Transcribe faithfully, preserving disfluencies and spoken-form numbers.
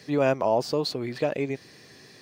U M also, so he's got eighty.